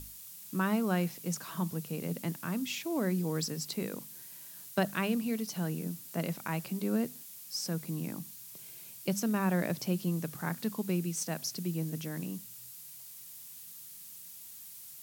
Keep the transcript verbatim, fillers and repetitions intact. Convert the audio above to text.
My life is complicated, and I'm sure yours is too. But I am here to tell you that if I can do it, so can you. It's a matter of taking the practical baby steps to begin the journey.